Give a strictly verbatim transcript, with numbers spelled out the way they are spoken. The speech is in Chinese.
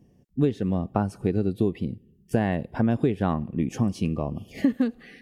为什么巴斯奎特的作品在拍卖会上屡创新高呢？